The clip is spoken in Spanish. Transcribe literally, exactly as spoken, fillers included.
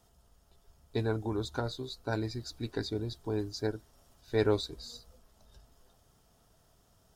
En algunos casos tales explicaciones pueden ser feroces.